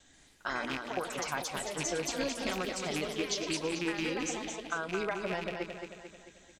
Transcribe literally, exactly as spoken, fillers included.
Um, port attachments, and so it's really camera dependent which cable you use. Um, we recommend a big